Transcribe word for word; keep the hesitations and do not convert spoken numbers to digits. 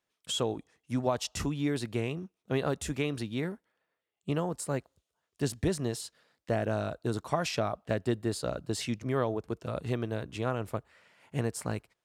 So you watch two years a game. I mean, uh, two games a year. You know, it's like this business that uh, there was a car shop that did this uh, this huge mural with with uh, him and uh, Gianna in front, and it's like